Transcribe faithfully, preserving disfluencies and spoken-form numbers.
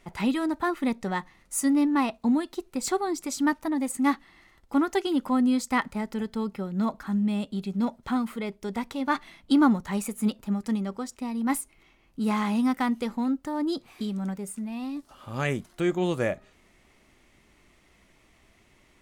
大量のパンフレットは数年前思い切って処分してしまったのですが、この時に購入したテアトル東京の感銘入りのパンフレットだけは今も大切に手元に残してあります。いやー、映画館って本当にいいものですね。はい、ということで